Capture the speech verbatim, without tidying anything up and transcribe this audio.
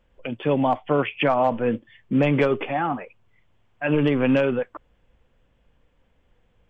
until my first job in Mingo County. I didn't even know that